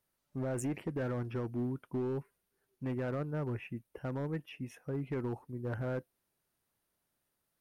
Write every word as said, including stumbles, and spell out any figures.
وزیر که در آنجا بود گفت نگران نباشید تمام چیزهایی که رخ میدهد